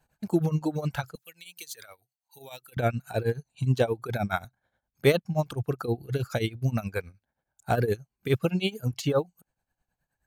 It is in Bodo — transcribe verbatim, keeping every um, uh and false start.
गुबुन-गुबुन थाखोफोरनि गेजेराव, हौवा गोदान आरो हिन्जाव गोदानआ वेद मन्त्रफोरखौ रोखायै बुंनांगोन, आरो बेफोरनि ओंथियाव